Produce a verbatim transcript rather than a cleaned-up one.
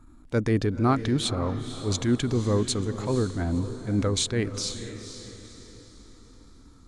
That they did not do so was due to the votes of the colored men in those states.